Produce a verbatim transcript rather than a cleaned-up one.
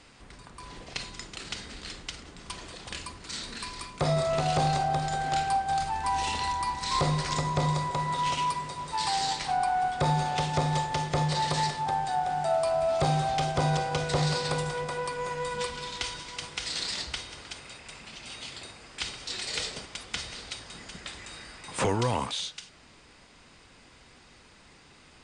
For Ross.